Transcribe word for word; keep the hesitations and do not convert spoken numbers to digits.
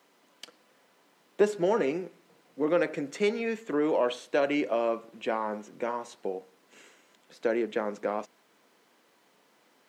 This morning, we're going to continue through our study of John's Gospel. Study of John's Gospel.